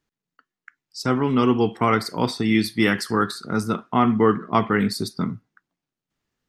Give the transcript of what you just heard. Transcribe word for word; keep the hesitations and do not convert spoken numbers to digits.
Several notable products also use VxWorks as the onboard operating system.